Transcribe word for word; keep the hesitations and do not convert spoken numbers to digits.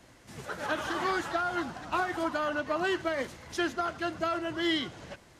If she goes down, I go down, and believe me, she's not going down on me.